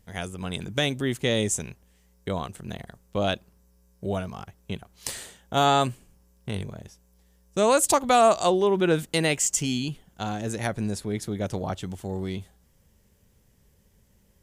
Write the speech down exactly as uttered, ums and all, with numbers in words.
or has the money in the bank briefcase, and go on from there. But what am I? You know. Um, anyways. So let's talk about a little bit of N X T uh, as it happened this week. So we got to watch it before we